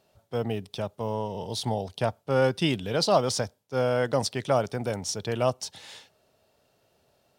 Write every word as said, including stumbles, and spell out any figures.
midcap och, och small cap. Tidigare så har vi sett uh, ganska klara tendenser till att